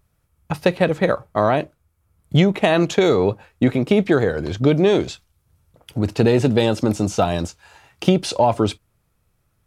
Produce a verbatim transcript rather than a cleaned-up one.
a thick head of hair, all right? You can too. You can keep your hair. There's good news. With today's advancements in science, Keeps offers